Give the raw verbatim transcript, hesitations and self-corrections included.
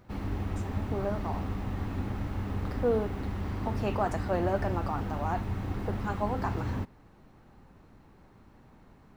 กูเลิกหรอคือโอเคกว่าจะเคยเลิกกันมาก่อนแต่ว่าทุกครั้งเขาก็กลับมาหา